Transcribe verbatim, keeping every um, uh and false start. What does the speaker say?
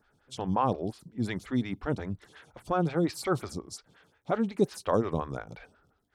models using three D printing of planetary surfaces. How did you get started on that?